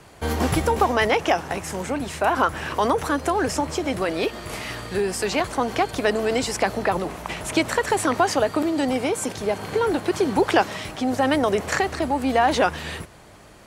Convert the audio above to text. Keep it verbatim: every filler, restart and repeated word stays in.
Nous quittons Portmanec avec son joli phare en empruntant le sentier des douaniers de ce G R trente-quatre qui va nous mener jusqu'à Concarneau. Ce qui est très très sympa sur la commune de Névé, c'est qu'il y a plein de petites boucles qui nous amènent dans des très très beaux villages.